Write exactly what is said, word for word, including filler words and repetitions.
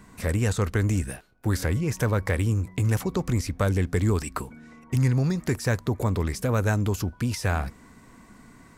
Caría sorprendida, pues ahí estaba Karim en la foto principal del periódico, en el momento exacto cuando le estaba dando su pizza a